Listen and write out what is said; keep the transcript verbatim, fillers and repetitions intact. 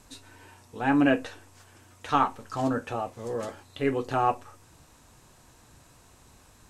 laminate top, a countertop or a tabletop